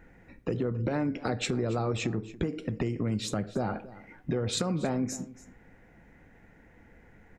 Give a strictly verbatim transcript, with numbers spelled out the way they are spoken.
that your bank actually allows you to pick a date range like that. There are some banks